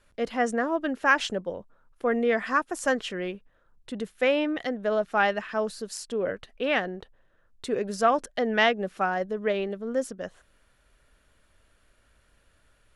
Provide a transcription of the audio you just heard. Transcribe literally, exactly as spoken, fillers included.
It has now been fashionable for near half a century to defame and vilify the House of Stuart, and to exalt and magnify the reign of Elizabeth.